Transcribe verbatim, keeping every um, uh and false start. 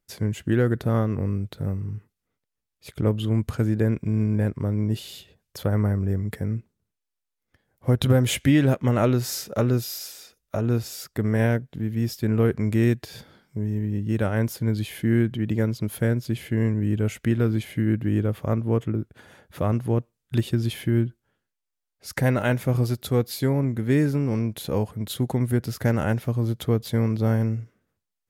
für den Spieler getan und ähm, ich glaube, so einen Präsidenten lernt man nicht zweimal im Leben kennen. Heute beim Spiel hat man alles, alles, alles gemerkt, wie, wie es den Leuten geht, wie, wie jeder Einzelne sich fühlt, wie die ganzen Fans sich fühlen, wie jeder Spieler sich fühlt, wie jeder Verantwortliche, Verantwortliche sich fühlt. Es ist keine einfache Situation gewesen und auch in Zukunft wird es keine einfache Situation sein.